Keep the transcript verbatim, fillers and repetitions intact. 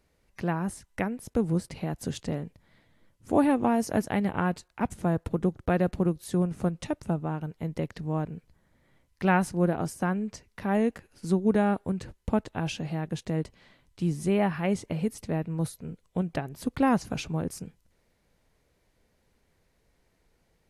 Glas ganz bewusst herzustellen. Vorher war es als eine Art Abfallprodukt bei der Produktion von Töpferwaren entdeckt worden. Glas wurde aus Sand, Kalk, Soda und Pottasche hergestellt, die sehr heiß erhitzt werden mussten und dann zu Glas verschmolzen.